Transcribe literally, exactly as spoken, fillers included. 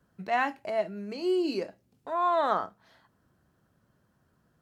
Back at me. Uh.